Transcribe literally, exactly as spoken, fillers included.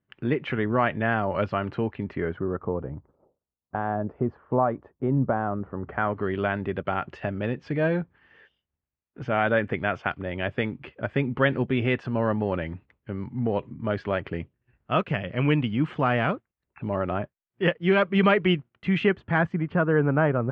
literally right now as I'm talking to you, as we're recording. And his flight inbound from Calgary landed about ten minutes ago. So I don't think that's happening. I think I think Brent will be here tomorrow morning, more most likely. Okay. And when do you fly out? Tomorrow night. Yeah, you have, you might be two ships passing each other in the night on the